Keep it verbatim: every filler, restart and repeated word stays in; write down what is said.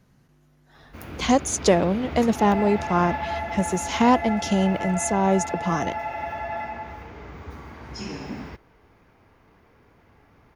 Ted Stone, in the family plot, has his hat and cane incised upon it.